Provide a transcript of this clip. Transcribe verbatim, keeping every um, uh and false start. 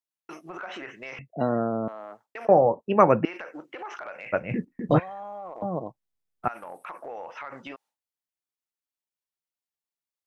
難しいですね。あでも、今はデータ売ってますからね。ねああの過去さんじゅう